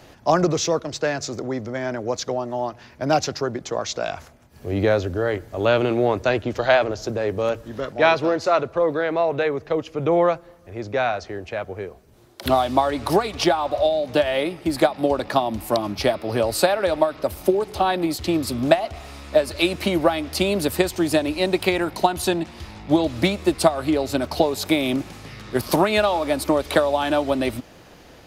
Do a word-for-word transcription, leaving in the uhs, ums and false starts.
under the circumstances that we've been and what's going on, and that's a tribute to our staff. Well, you guys are great. eleven and one. Thank you for having us today, bud. You bet, Marty. Guys, we're inside the program all day with Coach Fedora and his guys here in Chapel Hill. All right, Marty, great job all day. He's got more to come from Chapel Hill. Saturday will mark the fourth time these teams have met as A P-ranked teams. If history's any indicator, Clemson will beat the Tar Heels in a close game. They're three and oh against North Carolina when they've